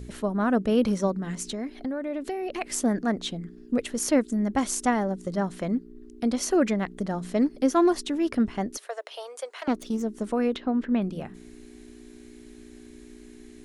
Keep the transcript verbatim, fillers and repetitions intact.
Fomar obeyed his old master and ordered a very excellent luncheon, which was served in the best style of the Dolphin, and a sojourn at the Dolphin is almost a recompense for the pains and penalties of the voyage home from India.